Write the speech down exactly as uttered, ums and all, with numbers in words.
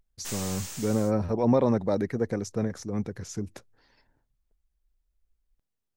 بس آه، ده انا هبقى مرنك بعد كده كاليستانكس لو انت كسلت.